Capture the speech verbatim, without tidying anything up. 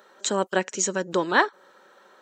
začala praktizovať doma.